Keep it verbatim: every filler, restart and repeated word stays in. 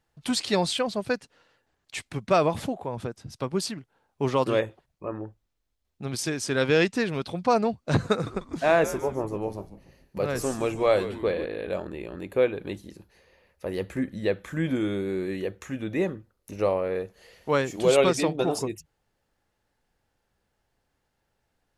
Tout ce qui est en science, en fait, tu peux pas avoir faux, quoi, en fait. C'est pas possible aujourd'hui. Ouais, vraiment. Non, mais c'est c'est la vérité, je me trompe pas, non? Ah, cent pour cent, cent pour cent. Bah, de toute Ouais, façon, moi je vois, du coup, ouais, là on est en école, mec, ils... enfin, il y a plus, il y a plus de, il y a plus de D M. Genre, euh, ouais, tu- ou tout se alors les passe en D M maintenant, cours, quoi. c'est